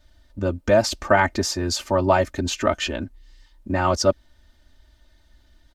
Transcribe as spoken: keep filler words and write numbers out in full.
the best practices for life construction. Now it's up